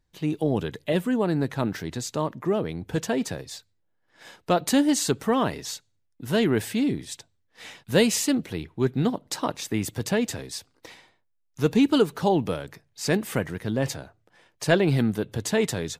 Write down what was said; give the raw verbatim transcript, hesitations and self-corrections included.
He ordered everyone in the country to start growing potatoes. But to his surprise, they refused. They simply would not touch these potatoes. The people of Kolberg sent Frederick a letter, telling him that potatoes